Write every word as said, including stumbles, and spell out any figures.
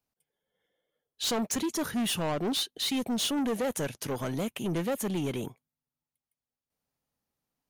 Sa'n tritich húshâldens sieten sûnder wetter troch in lek yn de wetterlieding.